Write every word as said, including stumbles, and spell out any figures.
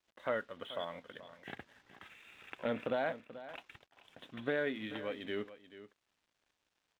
part of the song, pretty much. And for that, it's very easy what you do.